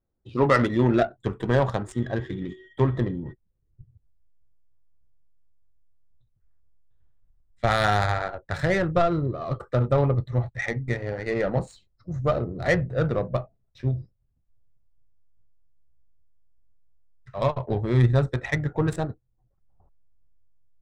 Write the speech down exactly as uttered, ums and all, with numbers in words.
مش ربع مليون، لا تلتمية وخمسين الف جنيه، تلت مليون. فتخيل بقى اكتر دولة بتروح تحج هي هي مصر. شوف بقى، عد اضرب بقى شوف. اه، وفي ناس بتحج كل سنة.